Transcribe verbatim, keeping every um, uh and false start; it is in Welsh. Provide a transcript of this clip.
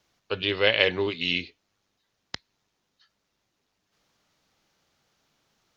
ydy fy enw i.